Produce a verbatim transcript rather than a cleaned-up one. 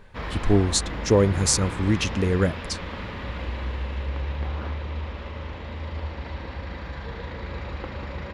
He paused, drawing herself rigidly erect.